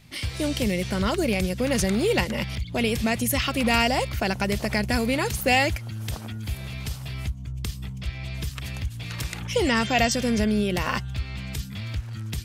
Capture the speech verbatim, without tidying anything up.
يمكنني التناظر أن يكون جميلاً، ولإثبات صحة ذلك فلقد ابتكرته بنفسك. إنها فراشة جميلة.